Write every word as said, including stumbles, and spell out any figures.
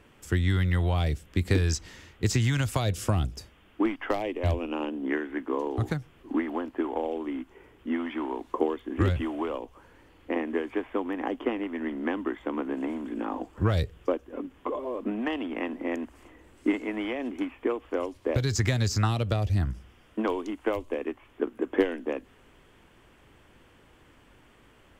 for you and your wife, because it's a unified front. We tried Al-Anon years ago. Okay. We went through all the usual courses, right. if you will. And there's just so many. I can't even remember some of the names now. Right. But uh, many. And, and in the end, he still felt that... But it's, again, it's not about him. No, he felt that it's the, the parent that